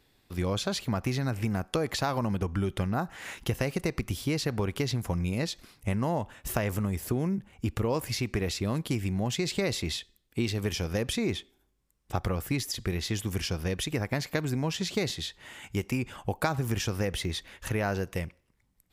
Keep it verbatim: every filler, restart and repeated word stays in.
Το διό σας σχηματίζει ένα δυνατό εξάγωνο με τον πλούτονα και θα έχετε επιτυχίες σε εμπορικές συμφωνίες, ενώ θα ευνοηθούν η προώθηση υπηρεσιών και οι δημόσιες σχέσεις. Είσαι βυρσοδέψης? Θα προωθείς τις υπηρεσίες του βυρσοδέψη και θα κάνεις και κάποιες δημόσιες σχέσεις. Γιατί ο κάθε βυρσοδέψης χρειάζεται